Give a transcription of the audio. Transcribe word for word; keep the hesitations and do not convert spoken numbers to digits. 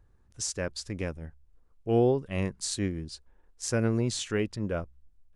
the steps together. Old Aunt Suze suddenly straightened up